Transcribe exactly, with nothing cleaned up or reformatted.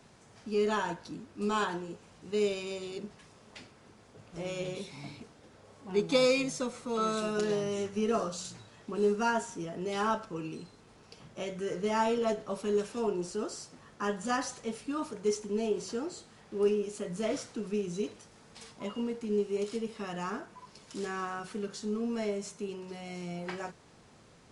Γεράκι, Money, the uh, the caves of uh, Viros, Monemvasia, Neapoli, and the island of Elefonisos are just a few of the destinations we suggest to visit. Έχουμε την ιδιαίτερη χαρά να φιλοξενούμε στην